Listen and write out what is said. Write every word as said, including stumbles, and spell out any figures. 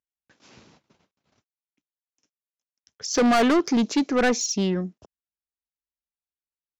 Самолет летит в Россию.